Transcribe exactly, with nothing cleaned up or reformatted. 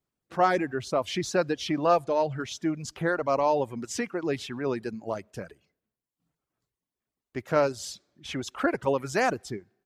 prided herself. She said that she loved all her students, cared about all of them, but secretly she really didn't like Teddy because she was critical of his attitude.